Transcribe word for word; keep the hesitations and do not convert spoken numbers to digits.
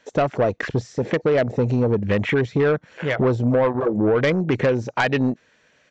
stuff, like specifically I'm thinking of adventures here, yeah. was more rewarding because I didn't